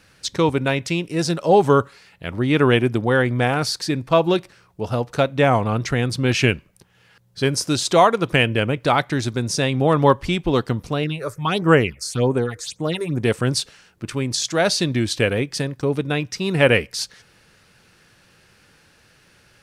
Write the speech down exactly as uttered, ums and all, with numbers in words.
COVID nineteen isn't over and reiterated that wearing masks in public will help cut down on transmission. Since the start of the pandemic, doctors have been saying more and more people are complaining of migraines, so they're explaining the difference between stress-induced headaches and COVID nineteen headaches.